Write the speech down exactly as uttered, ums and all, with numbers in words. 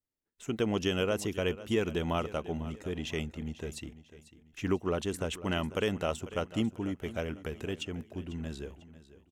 Suntem o generație care pierde marta comunicării și a intimității și lucrul acesta își pune amprenta asupra timpului pe care îl petrecem cu Dumnezeu.